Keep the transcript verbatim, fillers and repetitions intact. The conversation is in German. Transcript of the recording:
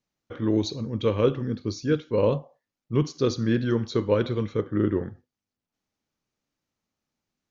bloß an Unterhaltung interessiert war, nutzt das Medium zur weiteren Verblödung.